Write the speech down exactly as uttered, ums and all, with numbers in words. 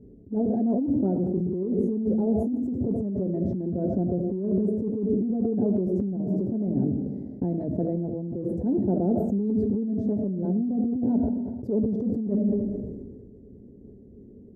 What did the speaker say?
Laut einer Umfrage für die Bild sind auch siebzig Prozent der Menschen in Deutschland dafür, das Ticket über den August hinaus zu verlängern. Eine Verlängerung des Tankrabatts lehnt Grünen-Chefin Lang dagegen ab. Zur Unterstützung der